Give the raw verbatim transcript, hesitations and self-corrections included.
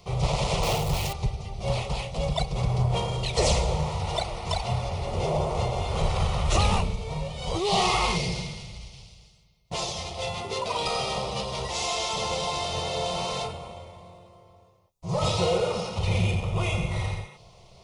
Versus Team Link.